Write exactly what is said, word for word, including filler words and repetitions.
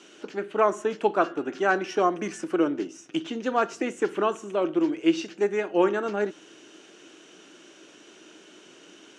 ve Fransa'yı tokatladık. Yani şu an bir sıfır öndeyiz. İkinci maçta ise Fransızlar durumu eşitledi. Oynanan harita